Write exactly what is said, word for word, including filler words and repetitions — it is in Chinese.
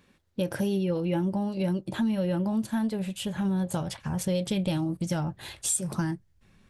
也可以有员工员，他们有员工餐，就是吃他们的早茶，所以这点我比较喜欢。